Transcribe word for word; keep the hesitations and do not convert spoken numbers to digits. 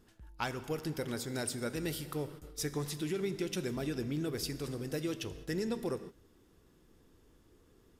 Aeropuerto Internacional Ciudad de México se constituyó el veintiocho de mayo de mil novecientos noventa y ocho, teniendo por